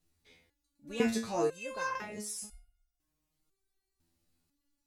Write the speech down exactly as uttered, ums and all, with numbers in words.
we have to call you guys